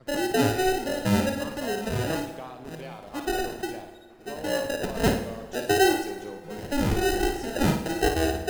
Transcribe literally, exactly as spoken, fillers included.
nucleare,